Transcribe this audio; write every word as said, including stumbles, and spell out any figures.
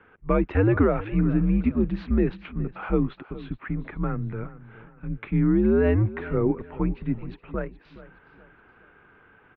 By telegraph, he was immediately dismissed from the post of Supreme Commander, and Kirilenko appointed in his place.